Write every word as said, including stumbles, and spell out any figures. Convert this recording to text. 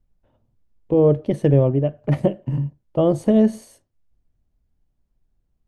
¿Por qué se le va a olvidar? Entonces,